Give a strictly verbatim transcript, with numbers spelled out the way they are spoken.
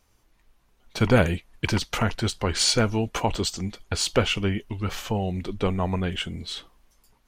Today, it is practiced by several Protestant, especially Reformed denominations.